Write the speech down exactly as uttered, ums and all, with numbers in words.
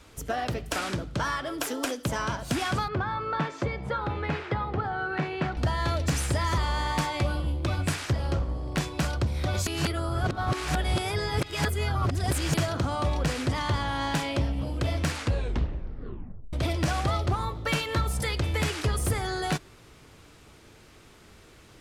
It's perfect from the bottom to the top. Yeah, my mama, she told me don't worry about your size. She do up on it, look at you, she the whole night. And no, I won't be no stick figure silly.